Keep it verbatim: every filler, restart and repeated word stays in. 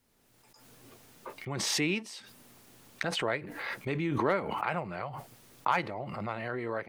You want seeds? That's right. Maybe you grow. I don't know. I don't. I'm not an area where I